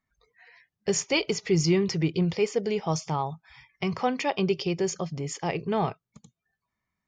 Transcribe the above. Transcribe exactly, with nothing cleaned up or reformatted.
A state is presumed to be implacably hostile, and contra-indicators of this are ignored.